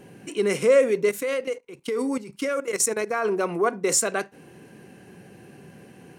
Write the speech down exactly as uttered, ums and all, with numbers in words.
ina heewi defeede e kewuuji keewɗi e Sénégal ngam waɗde sadak